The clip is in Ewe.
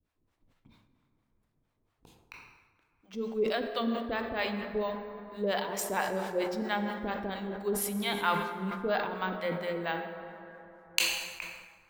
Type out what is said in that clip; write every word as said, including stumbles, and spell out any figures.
Dzogoe etɔ̃ nutata yibɔ le asa eve dzi na nutata nugo si nye avumi ƒe amadede la.